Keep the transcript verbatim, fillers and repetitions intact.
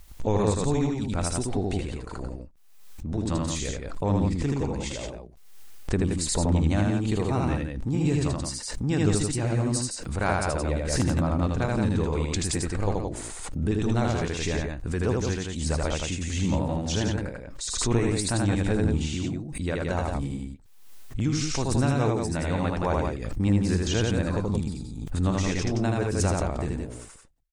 o rozwoju i pastuchu piekł. Budząc się, o nich tylko myślał. Tymi wspomnieniami kierowany, nie jedząc, nie dosypiając, wracał jak syn marnotrawny do ojczystych progów, by tu narzeć się, wydobrzeć i zapaścić w zimową drzemkę, z której wstanie pełni sił, jak dawniej. Już poznawał znajome płaje, między drzewne chodniki, w nosie czuł nawet zapach dymów.